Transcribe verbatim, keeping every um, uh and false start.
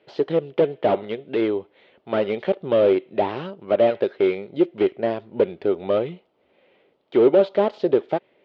sẽ thêm trân trọng những điều mà những khách mời đã và đang thực hiện giúp Việt Nam bình thường mới. Chuỗi podcast sẽ được phát